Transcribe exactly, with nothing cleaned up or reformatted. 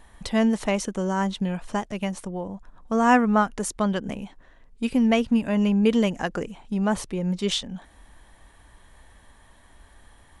turned the face of the large mirror flat against the wall, while I remarked despondently, "You can make me only middling ugly. You must be a magician."